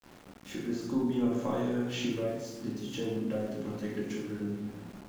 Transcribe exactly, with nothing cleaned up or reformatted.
Should the school be on fire, she writes, the teacher would die to protect the children.